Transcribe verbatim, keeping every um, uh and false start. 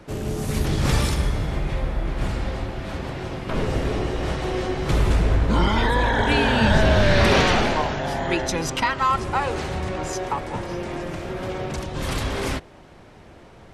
Creatures cannot hope to stop us.